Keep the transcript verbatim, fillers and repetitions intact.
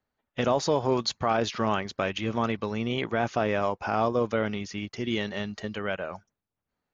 It also holds prized drawings by Giovanni Bellini, Raphael, Paolo Veronese, Titian and Tintoretto.